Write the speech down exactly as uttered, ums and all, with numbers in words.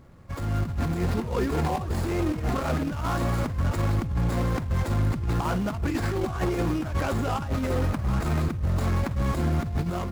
Не твою осень прогнать, она пришла не в наказание.